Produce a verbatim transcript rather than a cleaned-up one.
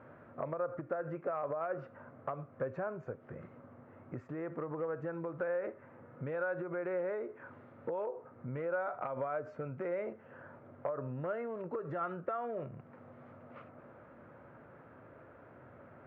हमारा पिताजी का आवाज हम पहचान सकते हैं। इसलिए प्रभु का वचन बोलता है, मेरा जो बेटे है वो मेरा आवाज सुनते हैं और मैं उनको जानता हूं।